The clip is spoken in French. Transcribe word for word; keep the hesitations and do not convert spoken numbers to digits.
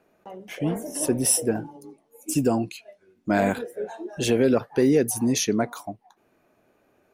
Puis se décida: — Dis donc, mère, je vais leur payer à dîner chez Macqueron.